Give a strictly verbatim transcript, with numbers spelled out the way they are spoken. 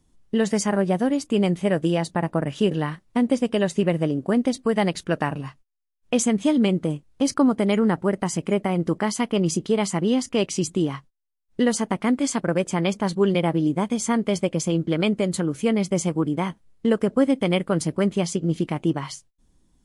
Los desarrolladores tienen cero días para corregirla, antes de que los ciberdelincuentes puedan explotarla. Esencialmente, es como tener una puerta secreta en tu casa que ni siquiera sabías que existía. Los atacantes aprovechan estas vulnerabilidades antes de que se implementen soluciones de seguridad, lo que puede tener consecuencias significativas.